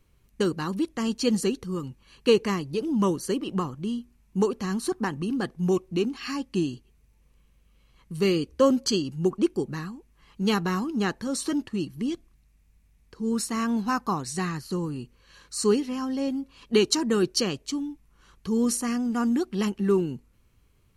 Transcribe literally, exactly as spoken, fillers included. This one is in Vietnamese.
Tờ báo viết tay trên giấy thường, kể cả những mẩu giấy bị bỏ đi, mỗi tháng xuất bản bí mật một đến hai kỳ. Về tôn chỉ mục đích của báo, nhà báo nhà thơ Xuân Thủy viết: thu sang hoa cỏ già rồi, suối reo lên để cho đời trẻ trung, thu sang non nước lạnh lùng.